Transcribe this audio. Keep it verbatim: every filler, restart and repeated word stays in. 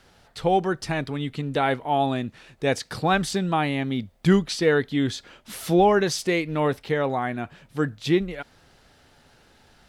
October tenth, when you can dive all in. That's Clemson, Miami, Duke, Syracuse, Florida State, North Carolina, Virginia.